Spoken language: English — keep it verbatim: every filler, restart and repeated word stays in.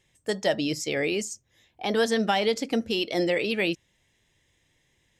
the W Series, and was invited to compete in their E-Race